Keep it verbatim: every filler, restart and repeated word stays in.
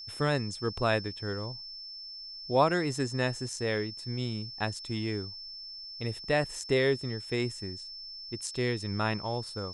"Friends," replied the turtle, "water is as necessary to me as to you, and if death stares in your faces, it stares in mine also."